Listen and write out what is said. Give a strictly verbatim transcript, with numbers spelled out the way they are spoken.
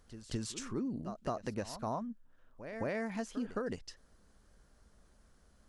"'Tis true," thought the Gascon. "Where has he heard it?"